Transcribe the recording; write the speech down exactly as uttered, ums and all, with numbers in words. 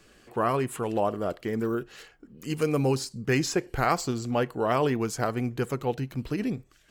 Riley for a lot of that game. There were even the most basic passes Mike Riley was having difficulty completing.